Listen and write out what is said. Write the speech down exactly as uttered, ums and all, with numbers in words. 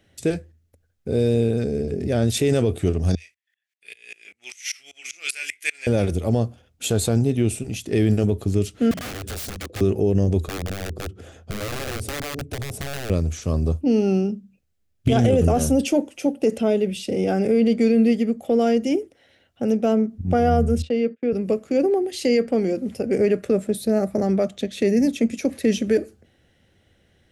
İşte e, yani şeyine bakıyorum hani burç, bu burcun özellikleri nelerdir? Ama mesela sen ne diyorsun? İşte evine bakılır, Hı. haritasına bakılır, ona bakılır, buna bakılır. Hani mesela ben ilk defa sana öğrendim şu anda. Hmm. Ya evet, Bilmiyordum yani. aslında çok çok detaylı bir şey, yani öyle göründüğü gibi kolay değil. Hani ben bayağı da Hmm. şey yapıyordum, bakıyorum ama şey yapamıyordum tabii, öyle profesyonel falan bakacak şey değil çünkü çok tecrübe